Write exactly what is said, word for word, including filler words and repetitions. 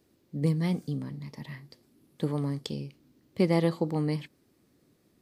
به من ایمان ندارند. دوم آنکه پدر خوب و مهر